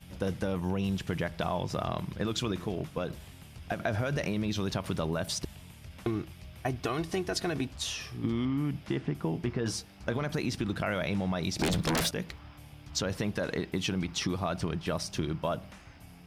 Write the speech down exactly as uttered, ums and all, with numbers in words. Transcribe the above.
the the range projectiles. Um, it looks really cool, but I've I've heard the aiming is really tough with the left stick. Um, I don't think that's gonna be too difficult because like when I play E-Speed Lucario, I aim on my E-Speed with the left stick, so I think that it, it shouldn't be too hard to adjust to. But